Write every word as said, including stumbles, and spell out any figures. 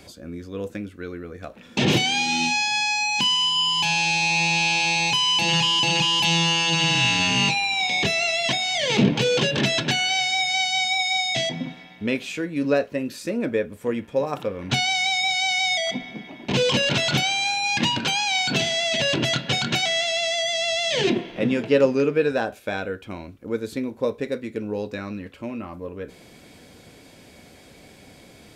And these little things really, really help. Make sure you let things sing a bit before you pull off of them. And you'll get a little bit of that fatter tone. With a single coil pickup, you can roll down your tone knob a little bit.